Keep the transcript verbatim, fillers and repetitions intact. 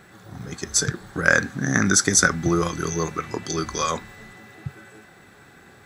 I'll make it say red. And in this case I have blue. I'll do a little bit of a blue glow.